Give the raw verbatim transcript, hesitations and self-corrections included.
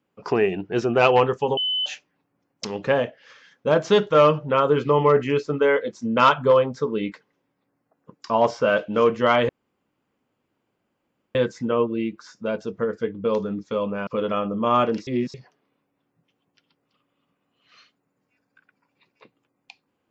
clean. Isn't that wonderful to watch? Okay, that's it though. Now there's no more juice in there. It's not going to leak. All set. No dry hits, no leaks. That's a perfect build and fill now. Put it on the mod and see.